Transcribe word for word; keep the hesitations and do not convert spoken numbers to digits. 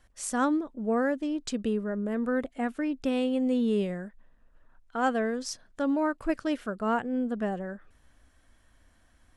some worthy to be remembered every day in the year, others the more quickly forgotten the better.